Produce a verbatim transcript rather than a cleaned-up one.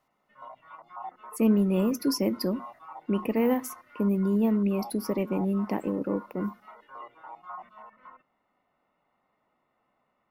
Se mi ne estus edzo, mi kredas, ke neniam mi estus reveninta Eŭropon.